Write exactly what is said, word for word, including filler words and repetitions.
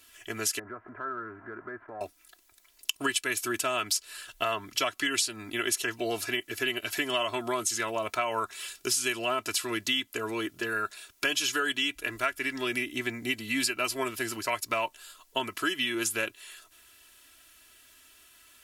in this game. Justin Turner is good at baseball. Reached base three times. Um, Jock Peterson, you know, is capable of hitting, of hitting, of hitting a lot of home runs. He's got a lot of power. This is a lineup that's really deep. They're really, their bench is very deep. In fact, they didn't really need, even need to use it. That's one of the things that we talked about on the preview, is that